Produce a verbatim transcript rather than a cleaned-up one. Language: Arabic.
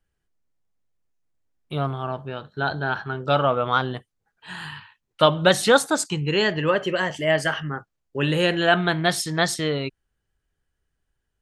يا نهار ابيض، لا ده احنا نجرب يا معلم. طب بس يا اسطى، اسكندريه دلوقتي بقى هتلاقيها زحمه، واللي هي لما الناس الناس